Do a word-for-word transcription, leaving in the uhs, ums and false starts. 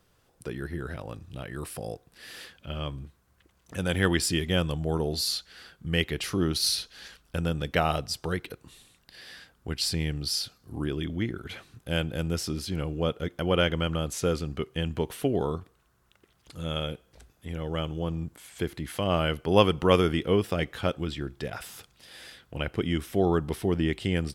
that you're here, Helen, not your fault. Um, and then here we see again, the mortals make a truce and then the gods break it, which seems really weird. And, and this is, you know, what, what Agamemnon says in, in book four, uh, you know, around one fifty-five, beloved brother, the oath I cut was your death. When I put you forward before the Achaeans